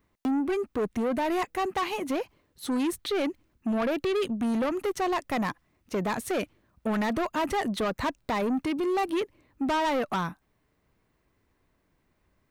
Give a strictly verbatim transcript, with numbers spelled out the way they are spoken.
ᱤᱧ ᱵᱟᱹᱧ ᱯᱟᱹᱛᱭᱟᱹᱣ ᱫᱟᱲᱮᱭᱟᱜ ᱠᱟᱱ ᱛᱟᱦᱮᱸ ᱡᱮ ᱥᱩᱭᱤᱥ ᱴᱨᱮᱱ ᱢᱚᱬᱮ ᱴᱤᱲᱤᱡ ᱵᱤᱞᱚᱢ ᱛᱮ ᱪᱟᱞᱟᱜ ᱠᱟᱱᱟ ᱪᱮᱫᱟᱜ ᱥᱮ ᱚᱱᱟ ᱫᱚ ᱟᱡᱟᱜ ᱡᱚᱛᱷᱟᱛ ᱴᱟᱭᱤᱢ ᱴᱮᱵᱤᱞ ᱞᱟᱹᱜᱤᱫ ᱵᱟᱰᱟᱭᱚᱜᱼᱟ ᱾